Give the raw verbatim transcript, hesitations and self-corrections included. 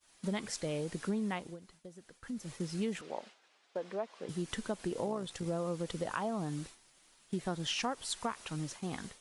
The next day the Green Knight went to visit the princess as usual, but directly he took up the oars to row over to the island, he felt a sharp scratch on his hand.